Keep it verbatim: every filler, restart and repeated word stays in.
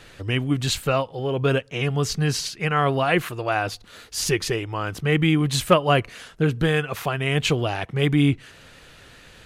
Or maybe we've just felt a little bit of aimlessness in our life for the last six, eight months. Maybe we just felt like there's been a financial lack. Maybe